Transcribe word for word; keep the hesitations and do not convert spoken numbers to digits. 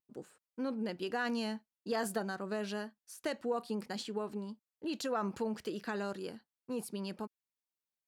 Nudne bieganie, jazda na rowerze, step walking na siłowni. Liczyłam punkty i kalorie. Nic mi nie pomogło.